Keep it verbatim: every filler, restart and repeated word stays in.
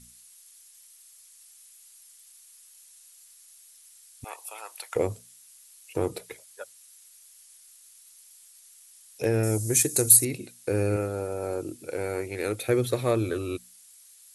آه، فهمتك اه. فهمتك. آه مش التمثيل، آه آه يعني انا بحب بصراحة